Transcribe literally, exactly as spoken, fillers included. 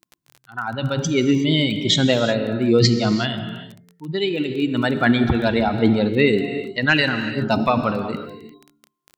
ஆனால் அதை பற்றி எதுவுமே கிருஷ்ணதேவராயர் வந்து யோசிக்காமல் குதிரைகளுக்கு இந்த மாதிரி பண்ணிக்கிட்டு இருக்காரு அப்படிங்கிறது தெனாலிராமனுக்கு தப்பாக படுது.